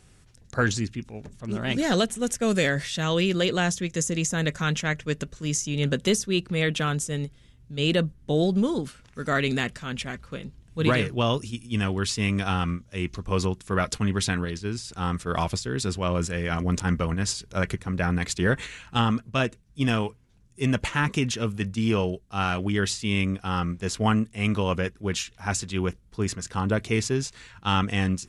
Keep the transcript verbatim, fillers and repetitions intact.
purge these people from the ranks. Yeah, let's let's go there, shall we? Late last week, the city signed a contract with the police union, but this week, Mayor Johnson made a bold move regarding that contract, Quinn. What do you right. do? Well, he, you know, we're seeing um, a proposal for about twenty percent raises um, for officers, as well as a uh, one-time bonus that could come down next year. Um, but, you know, in the package of the deal, uh, we are seeing um, this one angle of it, which has to do with police misconduct cases. Um, and